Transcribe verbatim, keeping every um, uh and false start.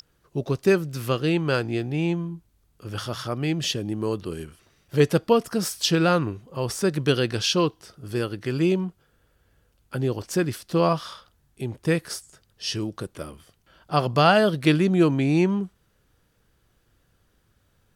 הוא כותב דברים מעניינים וחכמים שאני מאוד אוהב. ואת הפודקאסט שלנו, העוסק ברגשות והרגלים, אני רוצה לפתוח עם טקסט שהוא כתב. ארבעה הרגלים יומיים